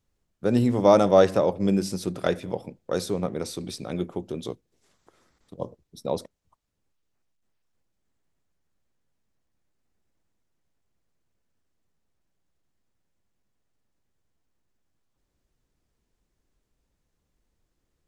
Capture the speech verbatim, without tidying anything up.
Wenn ich irgendwo war, dann war ich da auch mindestens so drei, vier Wochen, weißt du, und habe mir das so ein bisschen angeguckt und so. So ein bisschen aus.